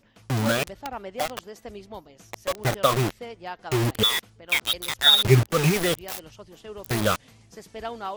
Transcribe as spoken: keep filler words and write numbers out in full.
Puede empezar a mediados de este mismo mes, según se organice ya cada año. Pero en España, en la mayoría de los socios europeos, se espera una